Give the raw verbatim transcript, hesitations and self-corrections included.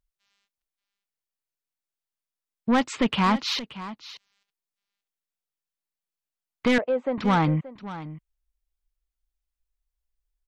What's the catch? What's the catch? There isn't one. There isn't one.